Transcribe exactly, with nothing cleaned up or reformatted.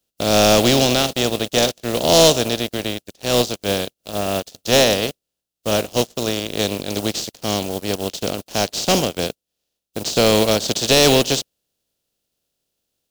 Uh, we will not be able to get through all the nitty-gritty details of it uh, today, but hopefully in, in the weeks to come we'll be able to unpack some of it. And so, uh, so today we'll just